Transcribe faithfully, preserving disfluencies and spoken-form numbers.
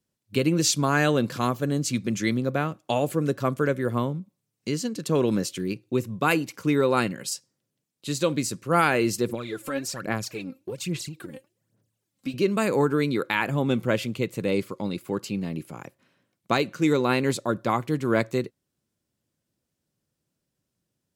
Getting the smile and confidence you've been dreaming about, all from the comfort of your home, isn't a total mystery with Byte clear aligners. Just don't be surprised if all your friends start asking, what's your secret? Begin by ordering your at-home impression kit today for only fourteen ninety-five dollars. Byte clear aligners are doctor-directed